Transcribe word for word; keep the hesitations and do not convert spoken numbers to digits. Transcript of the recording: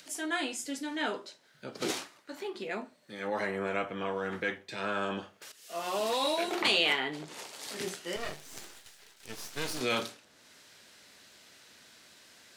It's so nice. There's no note. Oh, but, but thank you. Yeah, we're hanging that up in my room big time. Oh, man. What is this? It's, this is a